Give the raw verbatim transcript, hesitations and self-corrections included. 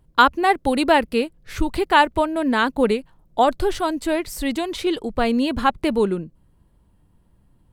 আপনার পরিবারকে সুখে কার্পণ্য না করে অর্থ সঞ্চয়ের সৃজনশীল উপায় নিয়ে ভাবতে বলুন।